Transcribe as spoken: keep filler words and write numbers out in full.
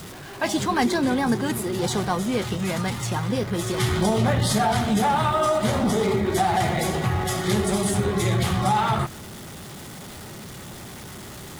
而其充满正能量的歌词也受到乐评人们强烈推荐。我们想要的未来，别走四点八。